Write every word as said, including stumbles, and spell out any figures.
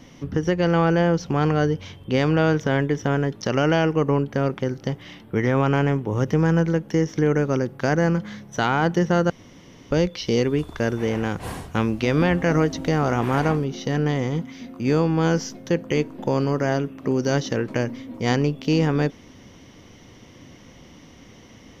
फिर से खेलने वाले हैं उस्मान गाजी। गेम लेवल सतहत्तर है। चलो लेवल को ढूंढते हैं और खेलते हैं। वीडियो बनाने में बहुत ही मेहनत लगती है, इसलिए वीडियो को लाइक कर देना, साथ ही साथ एक शेयर भी कर देना। हम गेम में एंटर हो चुके हैं और हमारा मिशन है you must take Connor help to the shelter, यानी कि हमें